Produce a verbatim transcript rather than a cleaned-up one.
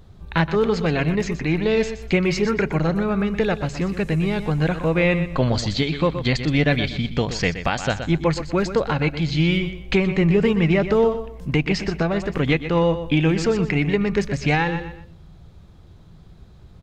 A todos los bailarines increíbles que me hicieron recordar nuevamente la pasión que tenía cuando era joven. Como si J-Hope ya estuviera viejito, se pasa. Y por supuesto a Becky G, que entendió de inmediato de qué se trataba este proyecto y lo hizo increíblemente especial.